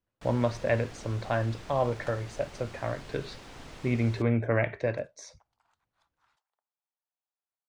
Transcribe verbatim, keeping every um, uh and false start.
One must edit sometimes arbitrary sets of characters, leading to incorrect edits.